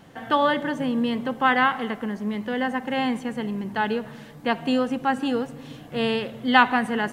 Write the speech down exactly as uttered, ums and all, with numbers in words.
Todo el procedimiento para el reconocimiento de las acreencias, el inventario de activos y pasivos, eh, la cancelación